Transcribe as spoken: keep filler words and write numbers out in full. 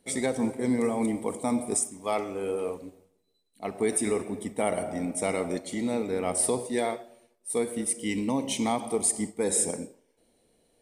câștigat un premiu la un important festival al poeților cu chitara din țara vecină, de la Sofia, Sofijski noć na autorski pesen.